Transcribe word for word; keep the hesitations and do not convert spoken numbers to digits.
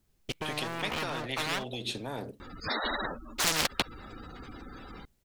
Tüketmek de lifli olduğu için, evet.